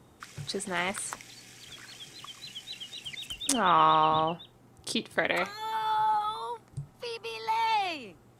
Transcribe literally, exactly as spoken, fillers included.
which is nice. Aww, cute Frodo. Oh, Phoebe Lay!